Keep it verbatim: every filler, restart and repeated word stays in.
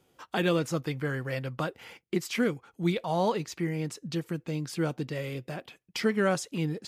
I know that's something very random, but it's true. We all experience different things throughout the day that trigger us in